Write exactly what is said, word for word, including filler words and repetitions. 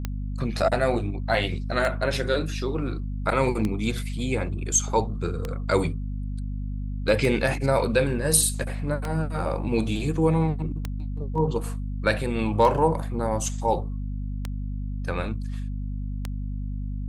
كنت انا والم... آه يعني انا انا شغال في شغل انا والمدير فيه يعني اصحاب آه، قوي. لكن احنا قدام الناس احنا مدير وانا موظف، لكن بره احنا اصحاب. تمام.